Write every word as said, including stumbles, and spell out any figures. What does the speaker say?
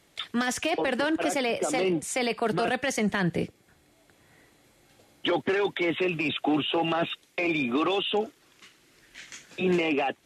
¿Más qué? Perdón, que se le, se, se le cortó, más, representante. Yo creo que es el discurso más peligroso y negativo